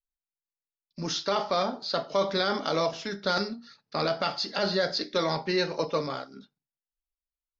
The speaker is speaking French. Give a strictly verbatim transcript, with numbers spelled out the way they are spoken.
Mustapha se proclame alors sultan dans la partie asiatique de l'Empire ottoman.